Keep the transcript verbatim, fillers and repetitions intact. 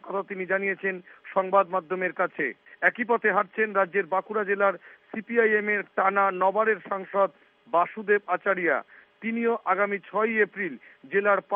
কথা তিনি জানিয়েছেন সংবাদ মাধ্যমের কাছে। একই পথে হাঁটছেন রাজ্যের বাঁকুড়া জেলার সিপিআইএম এর টানা নবারের সাংসদ বাসুদেব আচারিয়া। তিনিও আগামী ছয়ই এপ্রিল জেলার